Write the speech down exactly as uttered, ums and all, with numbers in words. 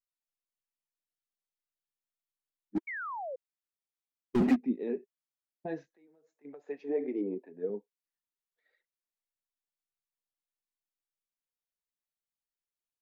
Mas tem, umas, tem bastante regrinha, entendeu?